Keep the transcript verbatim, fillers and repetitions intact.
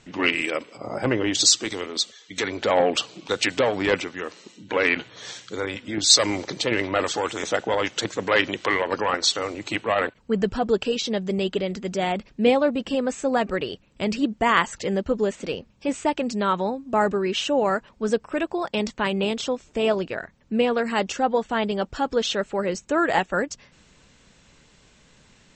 agree. Uh, uh, Hemingway used to speak of it as getting dulled, that you dull the edge of your blade. And then he used some continuing metaphor to the effect, well, you take the blade and you put it on the grindstone, you keep writing. With the publication of The Naked and the Dead, Mailer became a celebrity, and he basked in the publicity. His second novel, Barbary Shore, was a critical and financial failure. Mailer had trouble finding a publisher for his third effort,